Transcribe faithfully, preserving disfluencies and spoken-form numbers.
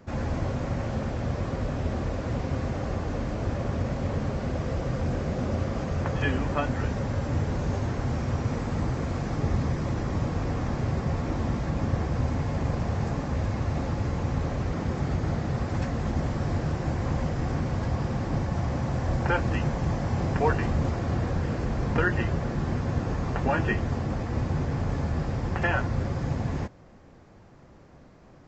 two hundred. fifty, forty, thirty, twenty, ten.